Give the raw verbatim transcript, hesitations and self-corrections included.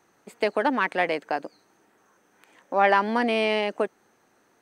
ఇస్తే కూడా మాట్లాడేది కాదు. వాళ్ళ అమ్మని